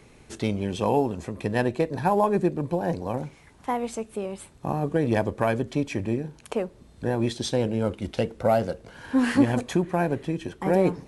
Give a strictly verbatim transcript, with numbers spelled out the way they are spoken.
fifteen years old and from Connecticut. And how long have you been playing, Laura? Five or six years. Oh, great. You have a private teacher, do you? Two. Yeah, we used to say in New York, you take private. You have two private teachers. Great.